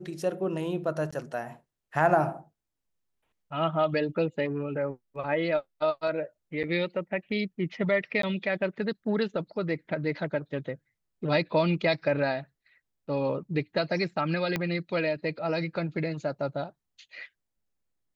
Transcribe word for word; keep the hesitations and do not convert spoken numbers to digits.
Teacher को नहीं पता चलता है है ना। हाँ हाँ बिल्कुल सही बोल रहे हो भाई। और ये भी होता था कि पीछे बैठ के हम क्या करते थे, पूरे सबको देखता देखा करते थे कि भाई कौन क्या कर रहा है। तो दिखता था कि सामने वाले भी नहीं पढ़ रहे थे, एक अलग ही कॉन्फिडेंस आता था।